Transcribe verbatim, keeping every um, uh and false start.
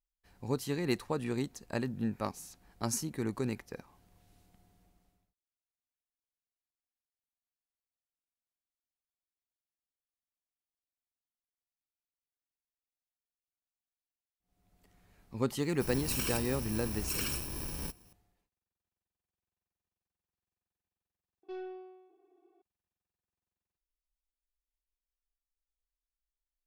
Retirez les trois durites à l'aide d'une pince, ainsi que le connecteur. Retirez le panier supérieur du lave-vaisselle.